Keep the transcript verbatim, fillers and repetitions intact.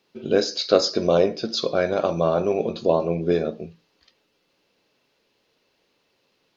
lässt das Gemeinte zu einer Ermahnung und Warnung werden.